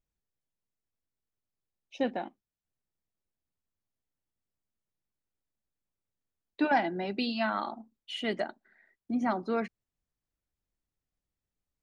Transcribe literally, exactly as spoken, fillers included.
是的。对，没必要。是的，你想做